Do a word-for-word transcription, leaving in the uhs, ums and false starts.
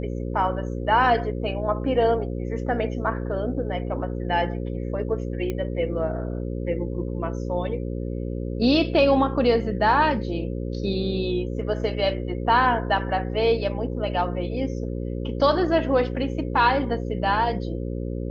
principal da cidade tem uma pirâmide justamente marcando, né, que é uma cidade que foi construída pela, pelo grupo maçônico. E tem uma curiosidade que, se você vier visitar, dá para ver, e é muito legal ver isso, que todas as ruas principais da cidade